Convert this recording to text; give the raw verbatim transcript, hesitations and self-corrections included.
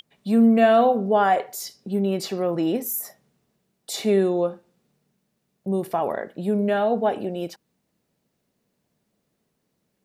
You know what you need to release to move forward. You know what you need to